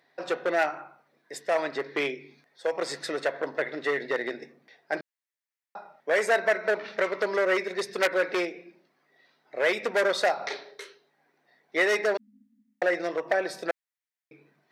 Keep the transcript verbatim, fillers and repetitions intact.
చొప్పున ఇస్తామని చెప్పి సూపర్ సిక్స్లో చెప్పడం ప్రకటన చేయడం జరిగింది. వైఎస్ఆర్ ప్రభుత్వంలో రైతులకు ఇస్తున్నటువంటి రైతు భరోసా ఏదైతే ఐదు వందల రూపాయలు ఇస్తున్న